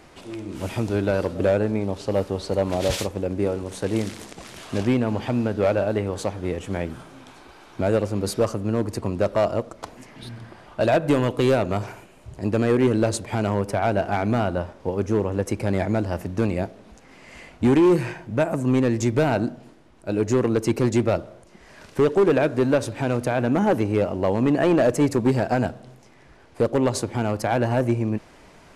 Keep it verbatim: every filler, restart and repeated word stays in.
والحمد لله رب العالمين، والصلاة والسلام على أشرف الأنبياء والمرسلين نبينا محمد وعلى آله وصحبه أجمعين. معذرة بس باخذ من وقتكم دقائق. العبد يوم القيامة عندما يريه الله سبحانه وتعالى أعماله وأجوره التي كان يعملها في الدنيا، يريه بعض من الجبال، الأجور التي كالجبال، فيقول العبد الله سبحانه وتعالى: ما هذه يا الله؟ ومن أين أتيت بها أنا؟ فيقول الله سبحانه وتعالى: هذه من